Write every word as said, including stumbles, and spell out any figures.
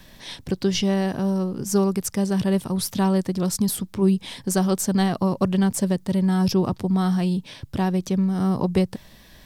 protože zoologické zahrady v Austrálii teď vlastně suplují zahlcené ordinace veterinářů a pomáhají právě těm obětem.